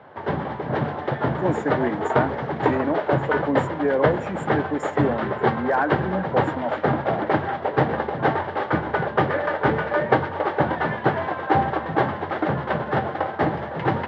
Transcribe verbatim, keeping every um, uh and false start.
Di conseguenza, Geno offre consigli eroici sulle questioni che gli altri non possono affrontare.